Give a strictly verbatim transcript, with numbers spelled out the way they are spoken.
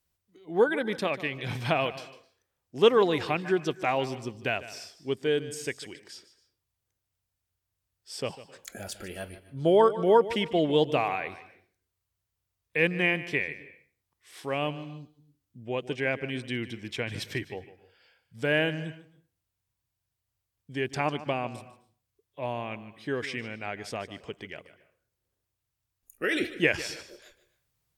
we're going to be talking about literally hundreds of thousands of deaths within six weeks. So that's pretty heavy. More more people will die in Nanking from what the Japanese do to the Chinese people than the atomic bombs on Hiroshima and Nagasaki put together. Really? Yes.